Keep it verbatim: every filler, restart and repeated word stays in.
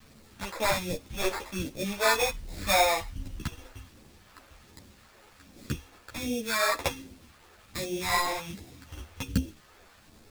You can basically invert it, so invert, and then